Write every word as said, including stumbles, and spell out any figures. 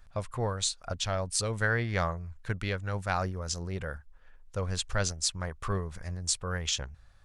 Of course, a child so very young could be of no value as a leader, though his presence might prove an inspiration.